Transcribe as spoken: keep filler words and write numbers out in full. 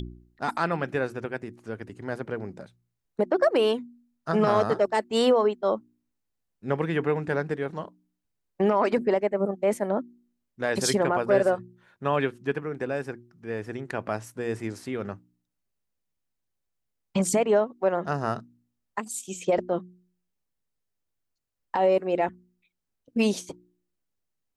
Ah, ah, no, mentiras, te toca a ti, te toca a ti. ¿Qué me hace preguntar? ¿Me toca a mí? No, te Ajá. toca a ti, bobito. No, porque yo pregunté la anterior, ¿no? No, yo fui la que te pregunté eso, ¿no? La de ser Si no me incapaz de acuerdo. decir. No, yo, yo te pregunté la de ser, de ser incapaz de decir sí o no. ¿En serio? Bueno, Ajá. así es cierto. A ver, mira. Uy,